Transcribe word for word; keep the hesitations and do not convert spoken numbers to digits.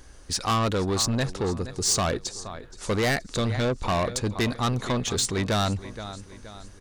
His ardour was nettled at the sight, for the act on her part had been unconsciously done.